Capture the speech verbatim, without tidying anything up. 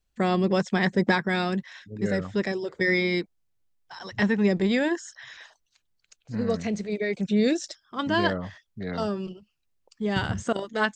from, like what's my ethnic background, because I feel Yeah. like I look very uh, like ethnically ambiguous. So people Mm. tend to be very confused on that. Yeah. Yeah. Um, yeah, so that's